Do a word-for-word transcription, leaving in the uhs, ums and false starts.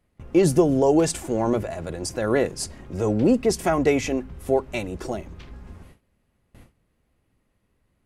is the lowest form of evidence there is, the weakest foundation for any claim.